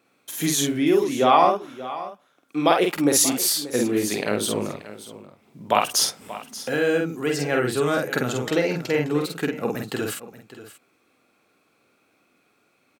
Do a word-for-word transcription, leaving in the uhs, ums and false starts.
Visueel, ja. Maar ik mis iets in Raising Arizona. Bart. Um, Raising Arizona, ik kan er zo'n klein, klein nootje kunnen op mijn telefoon.